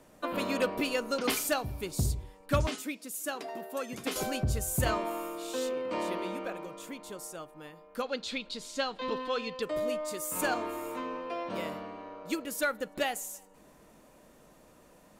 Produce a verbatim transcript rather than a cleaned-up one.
For you to be a little selfish. Go and treat yourself before you deplete yourself. Shit, Jimmy, you better go treat yourself, man. Go and treat yourself before you deplete yourself. Yeah, you deserve the best.